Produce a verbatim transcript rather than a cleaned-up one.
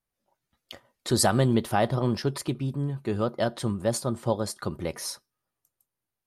Zusammen mit weiteren Schutzgebieten gehört er zum Western Forest Komplex.